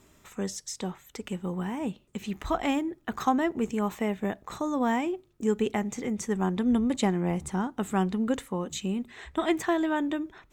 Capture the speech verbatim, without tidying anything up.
for us stuff to give away. If you put in a comment with your favourite colourway, you'll be entered into the random number generator of random good fortune. Not entirely random,